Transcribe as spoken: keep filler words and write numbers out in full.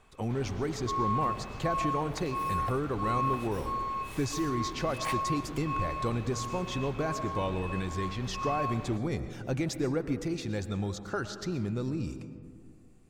owner's racist remarks captured on tape and heard around the world. The series charts the tape's impact on a dysfunctional basketball organization striving to win against their reputation as the most cursed team in the league.